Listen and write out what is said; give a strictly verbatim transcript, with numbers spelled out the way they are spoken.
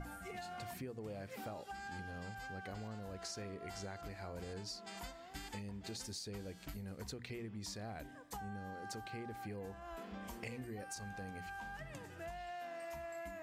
to feel the way I felt, you know, like I want to like say exactly how it is, and just to say like, you know, it's okay to be sad, you know, it's okay to feel angry at something if